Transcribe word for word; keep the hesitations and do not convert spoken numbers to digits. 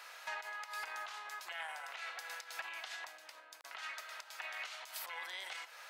Now, fold it in.